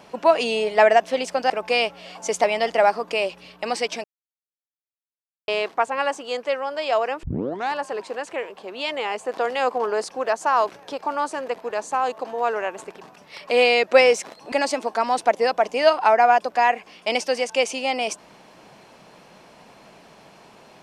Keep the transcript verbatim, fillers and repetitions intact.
Y la verdad feliz con todo, creo que se está viendo el trabajo que hemos hecho. Eh, pasan a la siguiente ronda y ahora una de las selecciones que, que viene a este torneo, como lo es Curazao. ¿Qué conocen de Curazao y cómo valorar este equipo? Eh, pues que nos enfocamos partido a partido, ahora va a tocar en estos días que siguen.